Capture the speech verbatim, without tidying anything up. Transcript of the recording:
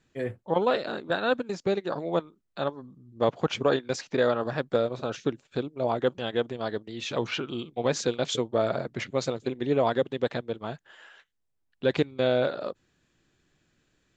ايه. والله يعني انا بالنسبه لي عموما انا ما باخدش براي الناس كتير قوي. انا بحب مثلا اشوف الفيلم، لو عجبني عجبني، ما عجبنيش او ش- الممثل نفسه ب- بشوف مثلا فيلم ليه، لو عجبني بكمل معاه. لكن